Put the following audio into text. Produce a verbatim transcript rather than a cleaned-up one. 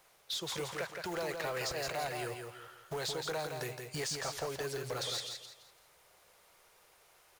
Sufrió fractura de cabeza de radio, hueso grande y escafoides del brazo.